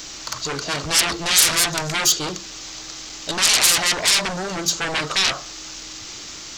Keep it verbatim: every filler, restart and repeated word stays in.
So it says, now, now I have the Versky, and now I have all the movements for my car.